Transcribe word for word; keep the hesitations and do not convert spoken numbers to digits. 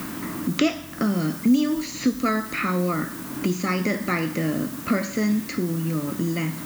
get a new superpower decided by the person to your left.